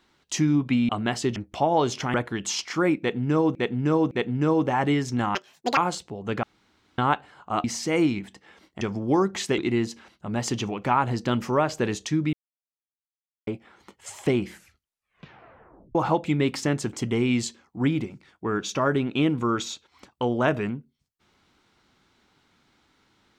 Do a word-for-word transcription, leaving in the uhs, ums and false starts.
to be a message. And Paul is trying to record straight that no, that no, that no, that is not the gospel. The gospel is not uh, be saved of works, that it is a message of what God has done for us, that is to be faith. Will help you make sense of today's reading. We're starting in verse eleven.